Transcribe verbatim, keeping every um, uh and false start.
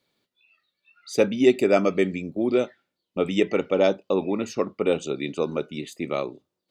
Sabia que dar-me benvinguda m'havia preparat alguna sorpresa dins el matí estival.